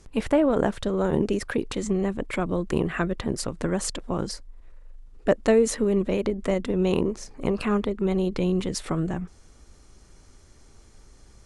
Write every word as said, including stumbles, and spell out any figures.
If they were left alone, these creatures never troubled the inhabitants of the rest of Oz, but those who invaded their domains encountered many dangers from them.